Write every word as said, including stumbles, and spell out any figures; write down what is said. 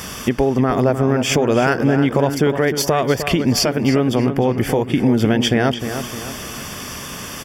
You bowled them out eleven runs short of that, and then you got off to a great start with Keaton, seventy runs on the board before Keaton was eventually out.